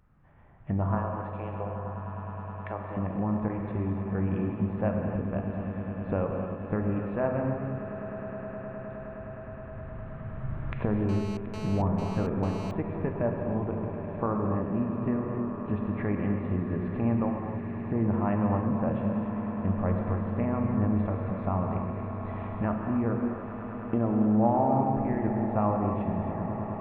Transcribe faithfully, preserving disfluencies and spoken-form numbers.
And the Highlands candle comes in at one thirty-two, thirty-eight, and seven pipettes. So thirty-eight, seven, thirty-eight, one. So it went six pipettes, a little bit further than it needs to, just to trade into this candle, creating the high in the London session, and price breaks down, and then we start consolidating. Now we are in a long period of consolidation here.